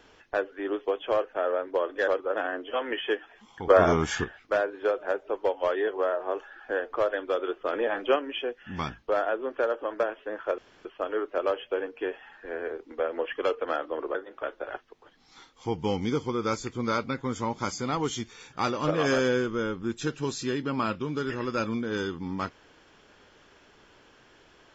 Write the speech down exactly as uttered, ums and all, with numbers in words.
از دیروز با چهار فروند بالگرد داره انجام میشه و بعضی جات حتی با قایق و حال کار امداد رسانی انجام میشه بله. و از اون طرف هم بحث این خدمات رسانی رو تلاش داریم که به مشکلات مردم رو باید این کار طرف بکنیم. خب با امید خدا دستتون درد نکنه، شما خسته نباشید. الان چه توصیه‌ای به مردم دارید حالا در اون